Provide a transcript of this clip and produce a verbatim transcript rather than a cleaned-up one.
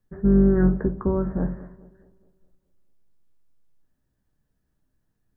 mío, qué cosas.